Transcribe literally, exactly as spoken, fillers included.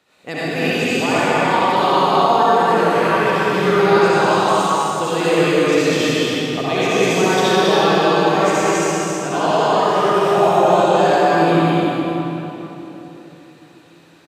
And please write down all the actions you realize lost so they know your position. Amazing selection of low prices and all our church all well that we need.